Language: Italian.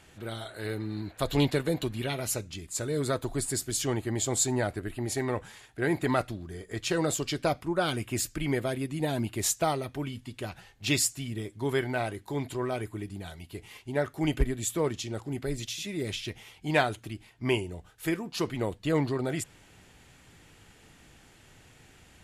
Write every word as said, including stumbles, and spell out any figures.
Ha ehm, fatto un intervento di rara saggezza. Lei ha usato queste espressioni che mi sono segnate perché mi sembrano veramente mature. E c'è una società plurale che esprime varie dinamiche, sta alla politica gestire, governare, controllare quelle dinamiche. In alcuni periodi storici, in alcuni paesi ci si riesce, in altri meno. Ferruccio Pinotti è un giornalista